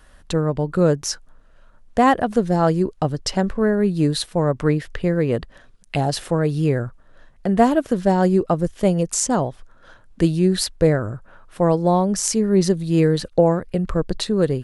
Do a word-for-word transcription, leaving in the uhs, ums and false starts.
durable goods, that of the value of a temporary use for a brief period, as for a year, and that of the value of a thing itself, the use bearer, for a long series of years or in perpetuity.